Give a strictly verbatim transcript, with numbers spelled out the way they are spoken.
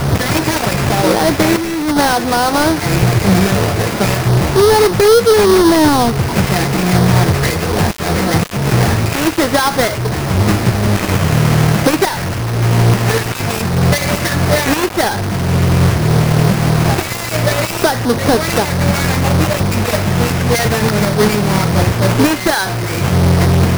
got a baby in your mouth, Mama. You got a baby in your mouth. Lisa, drop it. Lisa. Lisa. Fuck me, Costa. Lisa.